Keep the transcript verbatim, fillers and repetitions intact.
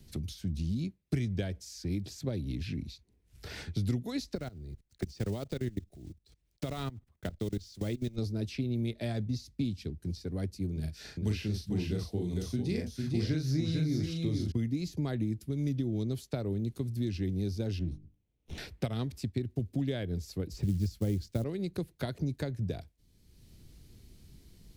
судьи придать цель своей жизни. С другой стороны, консерваторы ликуют. Трамп, который своими назначениями и обеспечил консервативное большинство в Верховном суде, суде, уже заявил, что сбылись молитвы миллионов сторонников движения «За жизнь». Трамп теперь популярен среди своих сторонников как никогда.